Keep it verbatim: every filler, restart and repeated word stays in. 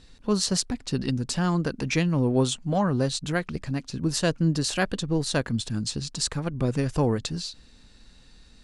It was suspected in the town that the general was more or less directly connected with certain disreputable circumstances discovered by the authorities.